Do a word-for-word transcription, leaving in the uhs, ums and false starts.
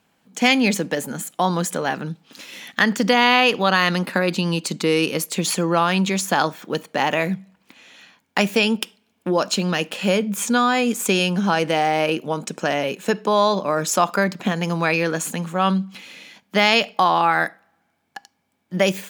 ten years of business, almost eleven. And today, what I am encouraging you to do is to surround yourself with better. I think watching my kids now, seeing how they want to play football or soccer, depending on where you're listening from, they are, they